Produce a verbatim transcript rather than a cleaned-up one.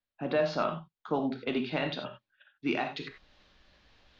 Hadassah called Eddie Cantor the actor